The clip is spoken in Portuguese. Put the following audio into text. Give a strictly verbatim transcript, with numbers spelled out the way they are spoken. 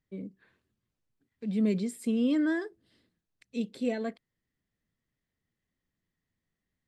de medicina e que ela